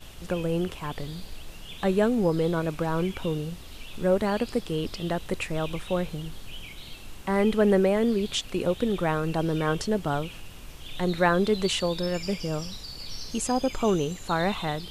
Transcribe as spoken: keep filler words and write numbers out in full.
The Lane Cabin. A young woman on a brown pony rode out of the gate and up the trail before him. And when the man reached the open ground on the mountain above, and rounded the shoulder of the hill, he saw the pony, far ahead,